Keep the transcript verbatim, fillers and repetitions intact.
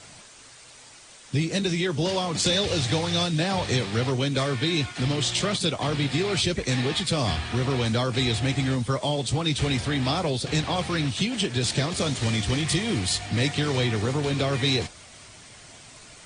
The end-of-the-year blowout sale is going on now at Riverwind R V, the most trusted R V dealership in Wichita. Riverwind R V is making room for all twenty twenty-three models and offering huge discounts on twenty twenty-twos. Make your way to Riverwind R V at